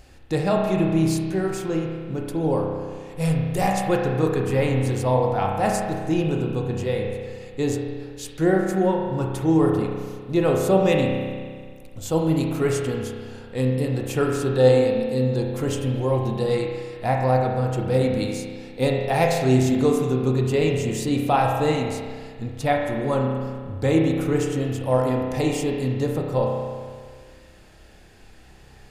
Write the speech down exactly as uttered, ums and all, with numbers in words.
to help you to be spiritually mature. And that's what the book of James is all about. That's the theme of the book of James, is spiritual maturity. You know, so many, so many Christians in, in the church today and in the Christian world today act like a bunch of babies. And actually, as you go through the book of James, you see five things. In chapter one, baby Christians are impatient and difficult.